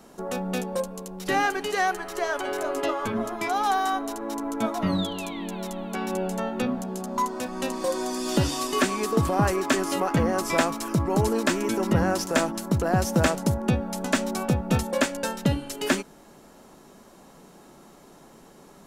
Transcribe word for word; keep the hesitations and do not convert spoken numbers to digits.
Jam it, jam it, jam it, come on. Feel the vibe is my answer. Rolling with the master, blaster.